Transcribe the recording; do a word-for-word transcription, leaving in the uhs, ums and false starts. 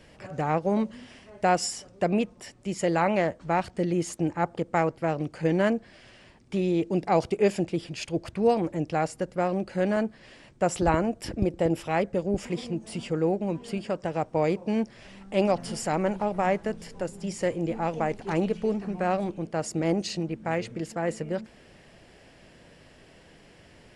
Darum, dass damit diese langen Wartelisten abgebaut werden können die, und auch die öffentlichen Strukturen entlastet werden können, das Land mit den freiberuflichen Psychologen und Psychotherapeuten enger zusammenarbeitet, dass diese in die Arbeit eingebunden werden und dass Menschen, die beispielsweise wirklich